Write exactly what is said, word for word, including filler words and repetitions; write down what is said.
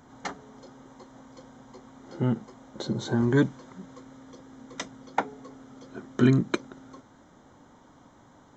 Hmm, doesn't sound good. Blink.